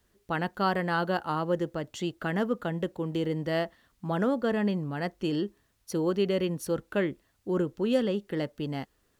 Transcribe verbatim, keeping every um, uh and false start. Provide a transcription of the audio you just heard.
பணக்காரனாக ஆவது பற்றி கனவு கண்டு கொண்டிருந்த மனோகரனின் மனத்தில் சோதிடரின் சொற்கள் ஒரு புயலைக் கிளப்பின.